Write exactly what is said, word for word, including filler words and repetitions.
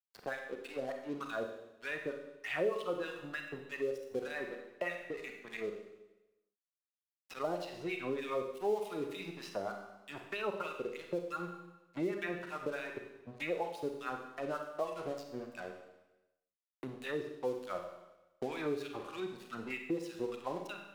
Kijk, via het e-mail uit werken heel groot deel van mensen P D F te bereiken en te inspireren. Ze laat je zien hoe je er ook vol voor je visie te staan, een veel grotere impact maakt, meer mensen gaat bereiken, meer omzet maakt en dan ook nog eens meer tijd. In deze podcast hoor je hoe ze gegroeid is van een diëtist zonder klanten